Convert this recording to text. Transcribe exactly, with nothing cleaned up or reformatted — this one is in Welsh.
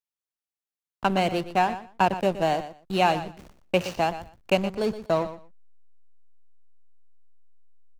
America ar gyfer iaith bellach genedlaethol.